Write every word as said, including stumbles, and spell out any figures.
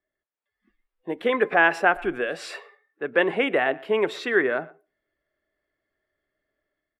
And it came to pass after this, that Ben-Hadad, king of Syria,